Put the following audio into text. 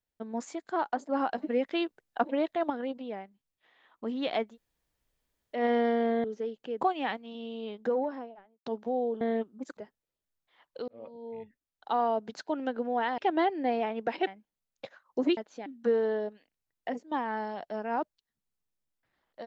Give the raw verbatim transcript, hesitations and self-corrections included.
الموسيقى أصلها أفريقي أفريقي مغربي يعني. وهي قديمة. أه زي كده يكون يعني جوها يعني طبول أه بتكده و... اوكي. اه بتكون مجموعات كمان يعني بحب يعني. وفي يعني ب... أسمع راب.